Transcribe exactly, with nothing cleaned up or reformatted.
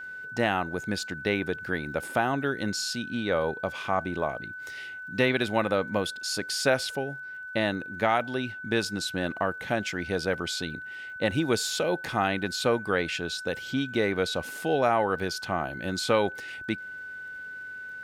down with Mister David Green, the founder and C E O of Hobby Lobby. David is one of the most successful and godly businessmen our country has ever seen. And he was so kind and so gracious that he gave us a full hour of his time. And so, because